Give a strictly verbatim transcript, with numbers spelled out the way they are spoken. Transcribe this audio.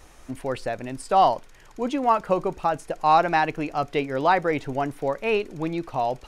one forty-seven installed? Would you want CocoaPods to automatically update your library to one forty-eight when you call